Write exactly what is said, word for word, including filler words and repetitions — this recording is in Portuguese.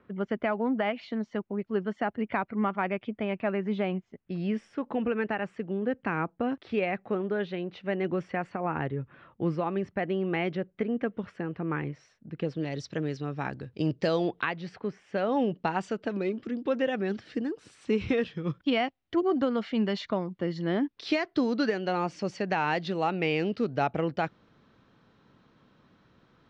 você ter algum déficit no seu currículo e você aplicar para uma vaga que tem aquela exigência. Isso complementar a segunda etapa, que é quando a gente vai negociar salário. Os homens pedem, em média, trinta por cento a mais do que as mulheres para a mesma vaga. Então, a discussão passa também por empoderamento financeiro. Que é tudo no fim das contas, né? Que é tudo dentro da nossa sociedade. Lamento, dá para lutar